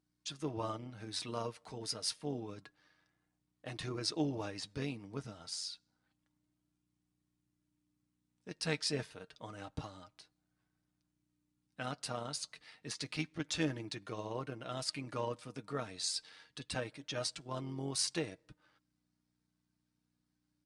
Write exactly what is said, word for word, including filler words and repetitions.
of the one whose love calls us forward and who has always been with us. It takes effort on our part. Our task is to keep returning to God and asking God for the grace to take just one more step